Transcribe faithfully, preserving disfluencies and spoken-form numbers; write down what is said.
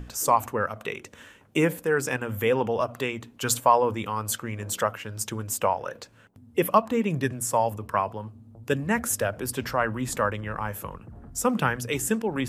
software update. If there's an available update, just follow the on-screen instructions to install it. If updating didn't solve the problem, the next step is to try restarting your iPhone. Sometimes a simple restart